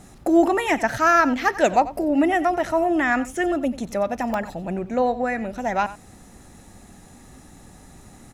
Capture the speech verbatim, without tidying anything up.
กูก็ไม่อยากจะข้ามถ้าเกิดว่ากูไม่ได้ต้องไปเข้าห้องน้ำซึ่งมันเป็นกิจวัตรประจำวันของมนุษย์โลกเว้ยมึงเข้าใจปะ